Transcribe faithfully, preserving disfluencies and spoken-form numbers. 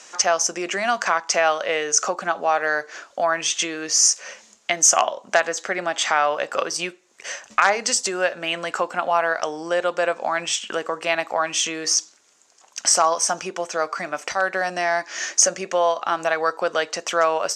So the adrenal cocktail is coconut water, orange juice, and salt. That is pretty much how it goes. You, I just do it mainly coconut water, a little bit of orange, like organic orange juice, salt. Some people throw cream of tartar in there. Some people um, that I work with like to throw a